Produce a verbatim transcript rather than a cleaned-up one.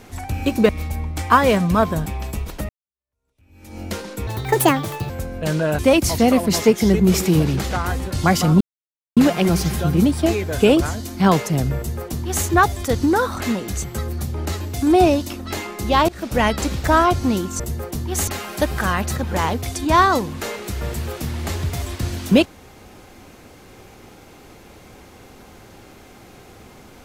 Ik ben... I am mother. Goed zo. En, uh, Steeds verder verstrikt in het mysterie. Maar zijn nieuwe Engelse vriendinnetje, Kate, helpt hem. Je snapt het nog niet. Mick, jij gebruikt de kaart niet. De kaart gebruikt jou. Mick